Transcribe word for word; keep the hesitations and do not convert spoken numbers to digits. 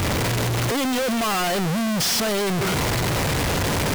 in your mind, he's saying,